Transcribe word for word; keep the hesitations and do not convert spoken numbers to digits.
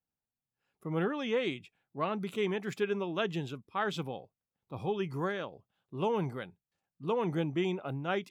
From an early age, Ron became interested in the legends of Parzival, the Holy Grail, Lohengrin, Lohengrin being a knight